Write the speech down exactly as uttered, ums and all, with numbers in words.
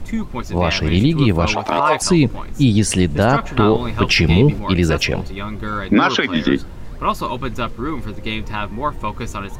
вашей религии, вашей традиции? И если да, то почему или зачем? Наших детей.